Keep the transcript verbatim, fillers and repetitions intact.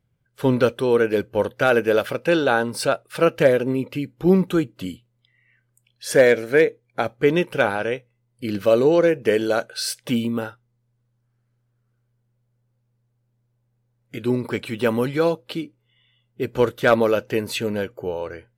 fondatore del portale della fratellanza fraternity punto it. Serve a penetrare il valore della stima. E dunque chiudiamo gli occhi e portiamo l'attenzione al cuore.